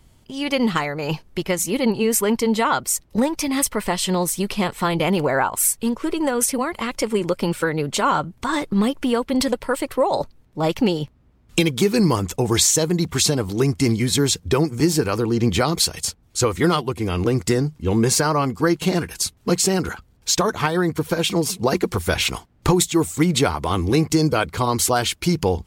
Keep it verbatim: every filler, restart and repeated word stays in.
You didn't hire me because you didn't use LinkedIn Jobs. LinkedIn has professionals you can't find anywhere else, including those who aren't actively looking for a new job, but might be open to the perfect role, like me. In a given month, over seventy percent of LinkedIn users don't visit other leading job sites. So if you're not looking on LinkedIn, you'll miss out on great candidates, like Sandra. Start hiring professionals like a professional. Post your free job on linkedin dot com slash people